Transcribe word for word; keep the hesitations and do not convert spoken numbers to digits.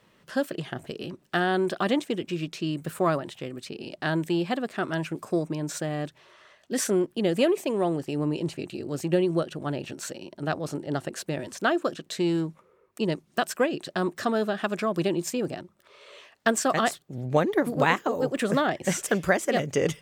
perfectly happy. And I'd interviewed at G G T before I went to J W T, and the head of account management called me and said, listen, you know, the only thing wrong with you when we interviewed you was you'd only worked at one agency, and that wasn't enough experience. Now you've worked at two, you know, that's great. Um, come over, have a job. We don't need to see you again. And so That's I wonderful. Wow. Which was nice. That's unprecedented.